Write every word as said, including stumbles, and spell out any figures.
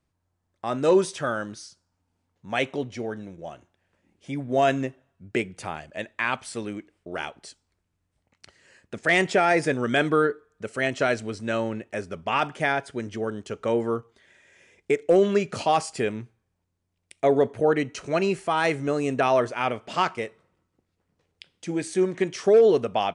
on those terms, Michael Jordan won. He won big time, an absolute rout. The franchise, and remember, the franchise was known as the Bobcats when Jordan took over. It only cost him a reported twenty-five million dollars out of pocket to assume control of the Bobcats.